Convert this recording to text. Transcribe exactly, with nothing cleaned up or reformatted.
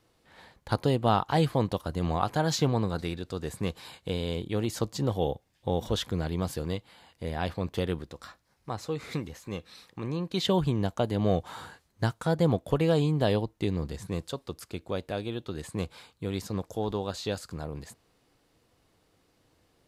例えば iPhone とかでも新しいものが出るとですね、えー、よりそっちの方を欲しくなりますよね。えー、アイフォントゥエルブ とか。まあそういうふうにですね、人気商品の中でも、中でもこれがいいんだよっていうのをですね、ちょっと付け加えてあげるとですね、よりその行動がしやすくなるんです。